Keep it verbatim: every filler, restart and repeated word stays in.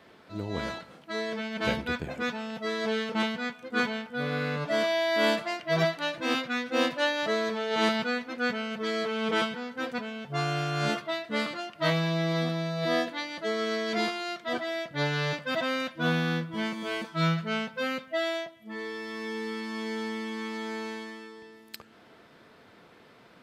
Noel, then to them.